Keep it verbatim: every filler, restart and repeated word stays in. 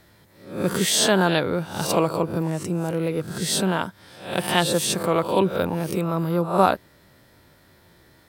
med kurserna nu. Att hålla koll på hur många timmar du lägger på kurserna. Att kanske försöka hålla koll på hur många timmar man jobbar.